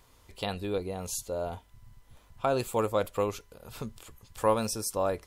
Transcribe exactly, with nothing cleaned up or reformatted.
you can do against uh, highly fortified pro provinces like